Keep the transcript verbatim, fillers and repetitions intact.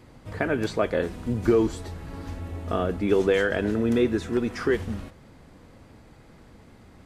Kind of just like a ghost uh, deal there. And then we made this really trick